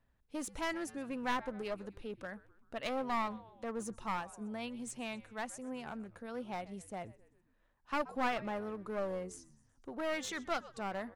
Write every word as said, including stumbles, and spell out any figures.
His pen was moving rapidly over the paper, but ere long there was a pause, and laying his hand caressingly on the curly head, he said, "How quiet my little girl is! But where is your book, daughter?"